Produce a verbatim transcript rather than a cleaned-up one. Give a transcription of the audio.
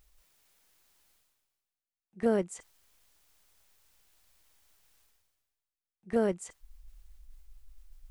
goods, goods.